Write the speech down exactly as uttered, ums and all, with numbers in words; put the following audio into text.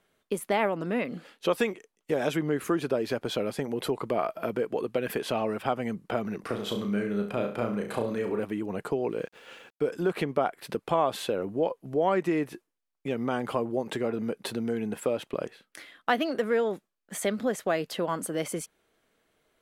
is there on the moon. So I think, yeah, as we move through today's episode, I think we'll talk about a bit what the benefits are of having a permanent presence on the moon and a per- permanent colony or whatever you want to call it. But looking back to the past, Sarah, what, why did you know mankind want to go to the, to the moon in the first place? I think the real simplest way to answer this is